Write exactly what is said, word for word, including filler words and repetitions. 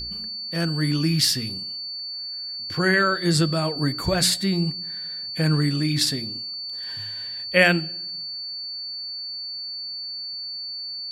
and releasing. Prayer is about requesting and releasing. And